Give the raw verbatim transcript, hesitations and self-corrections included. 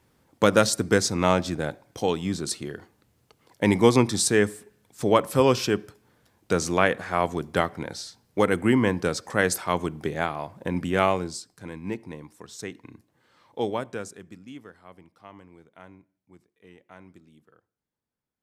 But that's the best analogy that Paul uses here. And he goes on to say, for what fellowship does light have with darkness? What agreement does Christ have with Baal? And Baal is kind of a nickname for Satan. Or what does a believer have in common with, un, with a unbeliever?